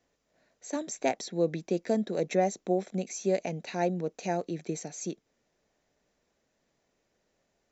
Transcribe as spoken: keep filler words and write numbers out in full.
some steps will be taken to address both next year and time will tell if they succeed